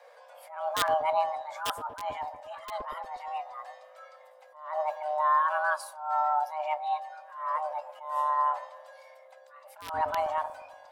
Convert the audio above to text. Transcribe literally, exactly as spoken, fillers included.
في رمضان بعدين نشوفه حاجة عندك الأناناس وزنجبيل، عندك فراولة بيضاء.